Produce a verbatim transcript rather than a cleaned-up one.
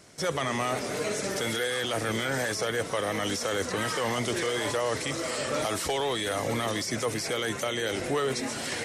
En Panamá tendré las reuniones necesarias para analizar esto. En este momento estoy dedicado aquí al foro y a una visita oficial a Italia el jueves.